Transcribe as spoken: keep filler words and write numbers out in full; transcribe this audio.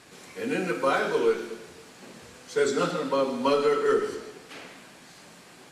And in the Bible, it says nothing about Mother Earth.